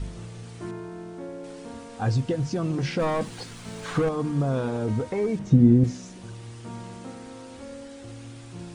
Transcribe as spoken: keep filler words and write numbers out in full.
As you can see on the shot from uh, the eighties,